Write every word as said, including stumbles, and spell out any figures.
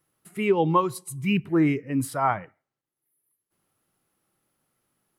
feel most deeply inside.